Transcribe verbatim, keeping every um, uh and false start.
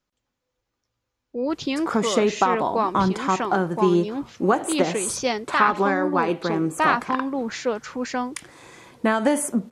crochet bubble on top of the what's this toddler wide brim skull cap. Now this